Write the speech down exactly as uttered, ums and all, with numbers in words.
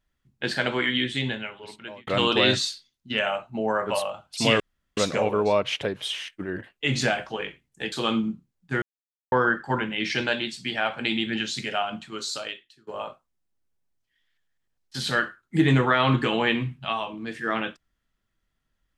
is kind of what you're using, and a little bit of utilities. Yeah, more of it's, a it's more of an Overwatch type shooter. Exactly. So then there's more coordination that needs to be happening, even just to get onto a site to uh to start getting the round going. Um, if you're on a